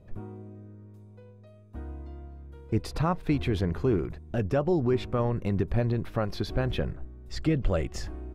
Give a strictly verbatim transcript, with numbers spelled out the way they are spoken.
Its top features include a double wishbone independent front suspension, skid plates,